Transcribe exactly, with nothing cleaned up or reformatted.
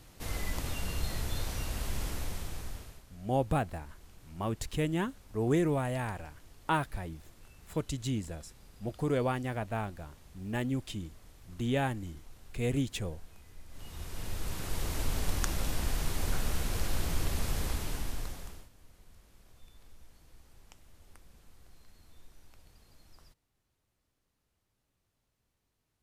Mobatha, Mount Kenya, Rũĩ rwa Yara, Archive, Fort Jesus, Mũkũrwe wa Nyagathanga, Nanyuki, Diani, Kericho.